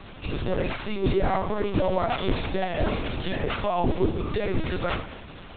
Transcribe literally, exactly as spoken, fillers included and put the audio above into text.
Let me see, y'all already know my Instagram. Just follow with me daily, cause I